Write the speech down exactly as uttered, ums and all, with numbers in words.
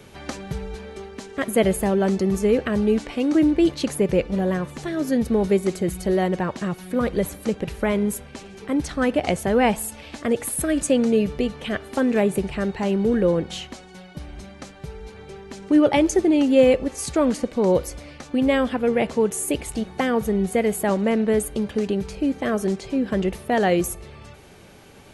At Z S L London Zoo, our new Penguin Beach exhibit will allow thousands more visitors to learn about our flightless flippered friends, and Tiger S O S, an exciting new Big Cat fundraising campaign will launch. We will enter the new year with strong support. We now have a record sixty thousand Z S L members, including two thousand two hundred fellows.